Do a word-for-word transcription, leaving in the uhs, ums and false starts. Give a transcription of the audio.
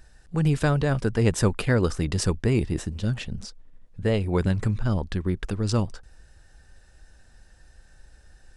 When he found out that they had so carelessly disobeyed his injunctions, they were then compelled to reap the result.